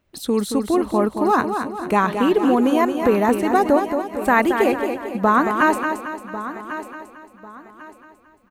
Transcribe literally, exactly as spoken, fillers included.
ᱥᱩᱨᱥᱩᱯᱩᱨ ᱦᱚᱲ ᱠᱚᱣᱟᱜ ᱜᱟᱹᱦᱤᱨ ᱢᱚᱱᱮᱭᱟᱱ ᱯᱮᱲᱟ ᱥᱮᱵᱟ ᱫᱚ ᱥᱟᱹᱨᱤᱜᱮ ᱵᱟᱝ ᱟᱸᱥ